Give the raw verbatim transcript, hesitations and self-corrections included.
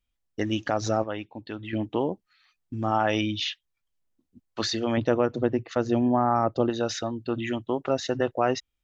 ele casava aí com o teu disjuntor, mas possivelmente agora tu vai ter que fazer uma atualização no teu disjuntor para se adequar a esse